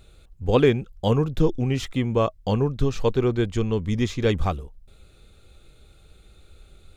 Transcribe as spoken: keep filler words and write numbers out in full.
বলেন, অনূর্ধ্ব উনিশ কিংবা অনূর্ধ্ব সতেরোদের জন্য বিদেশিরাই ভালো